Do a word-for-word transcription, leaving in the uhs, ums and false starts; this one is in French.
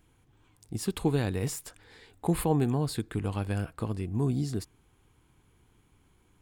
Ils se trouvaient à l'est, conformément à ce que leur avait accordé Moïse.